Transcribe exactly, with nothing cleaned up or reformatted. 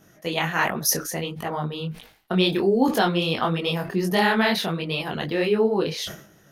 ilyen háromszög szerintem, ami, ami egy út, ami, ami néha küzdelmes, ami néha nagyon jó, és